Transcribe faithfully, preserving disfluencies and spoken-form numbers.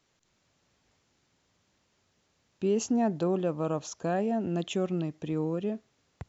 песня доля воровская на черной приоре